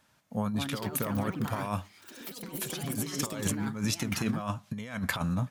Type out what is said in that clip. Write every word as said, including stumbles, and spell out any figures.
Und ich glaube, wir haben heute ein paar verschiedene Sichtweisen, wie man sich dem Thema nähern kann. Ne?